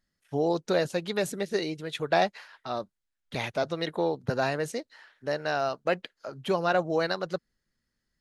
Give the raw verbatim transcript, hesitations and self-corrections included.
वो तो ऐसा कि वैसे मेरे से एज में छोटा है। अ, कहता तो मेरे को दादा है वैसे। देन बट जो हमारा वो है ना, मतलब